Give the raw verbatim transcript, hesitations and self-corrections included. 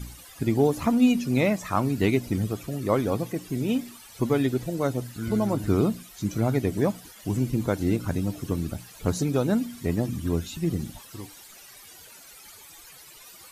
그리고 삼 위 중에 사 위 네 개 팀 해서 총 열여섯 개 팀이 조별리그 통과해서 음. 토너먼트 진출하게 되고요. 우승팀까지 가리는 구조입니다. 결승전은 내년 이월 십일입니다. 그렇군요.